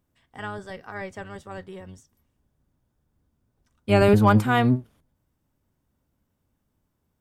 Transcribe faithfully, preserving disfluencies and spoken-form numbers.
And I was like, all right, time to respond to D Ms. Yeah, there was one time